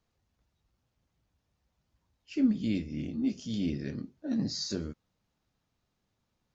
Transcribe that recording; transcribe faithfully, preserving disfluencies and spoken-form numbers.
Kemm yid-i nekk yid-m ad nesseww.